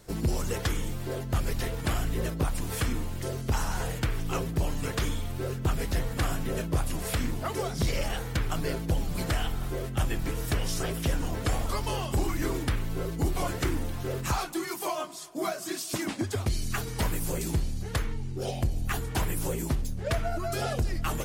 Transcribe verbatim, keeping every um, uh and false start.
Wannabe, I'm a dead man in a battlefield. I am born ready. I'm a dead man in a battlefield. Yeah, I'm a born winner. I'm a big force I cannot walk. Come on, who you? Who are you? How do you form? Where's this you? I'm coming for you. I'm coming for you. I'm a